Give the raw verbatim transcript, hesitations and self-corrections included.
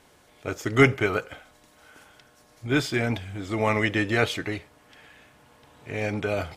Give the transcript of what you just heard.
That's the good pivot. This end is the one we did yesterday, and uh,